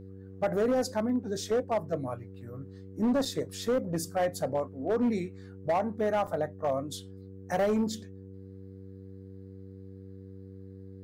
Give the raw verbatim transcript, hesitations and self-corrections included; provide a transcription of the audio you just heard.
But whereas coming to the shape of the molecule, in the shape, shape describes about only one pair of electrons arranged